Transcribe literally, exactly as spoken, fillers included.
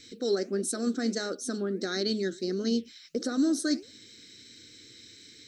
people, like when someone finds out someone died in your family, it's almost like